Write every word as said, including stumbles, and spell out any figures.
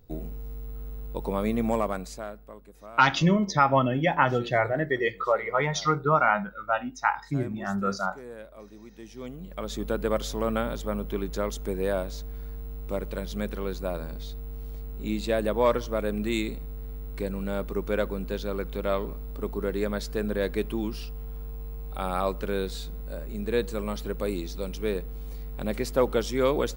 اکنون توانایی ادا کردن بدهکاری‌هایش را دارد ولی تأخیر می‌اندازد. per transmetre les dades i ja llavors vàrem dir que en una propera contesa electoral procuraríem estendre aquest ús a altres indrets del nostre país. Doncs bé, en aquesta ocasió ho estem